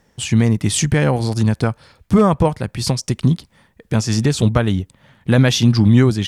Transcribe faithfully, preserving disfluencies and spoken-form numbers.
humaine était supérieure aux ordinateurs, peu importe la puissance technique, eh bien ces idées sont balayées. La machine joue mieux aux échecs